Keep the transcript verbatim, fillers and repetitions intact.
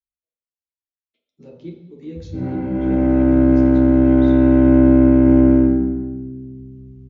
L'equip podia accedir a un joc en aquestes mapes.